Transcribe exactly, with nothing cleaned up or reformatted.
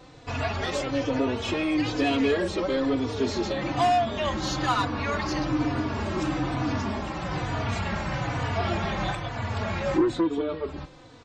Nice to make a little change down there, so bear with us just a second. Oh, no, stop. Yours is... We're switching up.